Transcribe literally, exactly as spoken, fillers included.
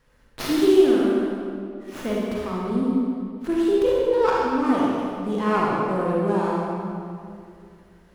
"Dear," said Tommy, for he did not like the owl very well.